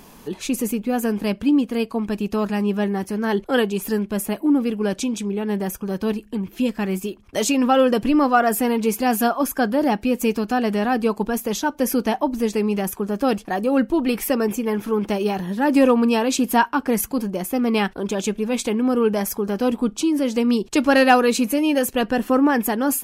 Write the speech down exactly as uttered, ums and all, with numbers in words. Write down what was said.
și se situează între primii trei competitori la nivel național, înregistrând peste unu virgulă cinci milioane de ascultători în fiecare zi. Deși în valul de primăvară se înregistrează o scădere a pieței totale de radio cu peste șapte sute optzeci de mii de ascultători, radioul public se menține în frunte, iar Radio România Reșița a crescut de asemenea în ceea ce privește numărul de ascultători cu cincizeci de mii. Ce părere au reșițenii despre performanța noastră?